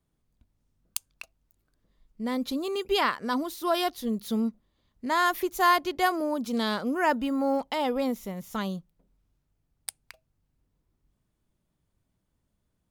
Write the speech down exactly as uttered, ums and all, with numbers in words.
Nantwinini bi a n'ahosuo yɛ tuntum na fitaa deda mu gyina nwura bi mu rewe nsensan.